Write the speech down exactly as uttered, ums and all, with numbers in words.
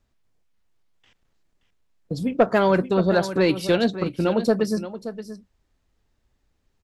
Es muy bacano ver todas las predicciones porque uno muchas veces,